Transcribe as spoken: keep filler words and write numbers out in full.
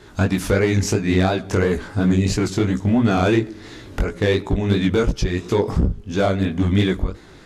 a differenza di altre amministrazioni comunali, perché il comune di Berceto già nel duemilaquattordici